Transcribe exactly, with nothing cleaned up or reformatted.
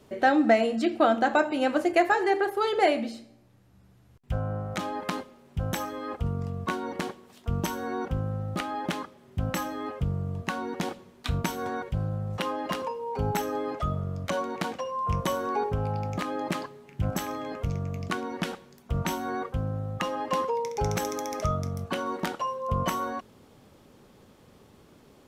Também de quanta papinha você quer fazer para suas babies.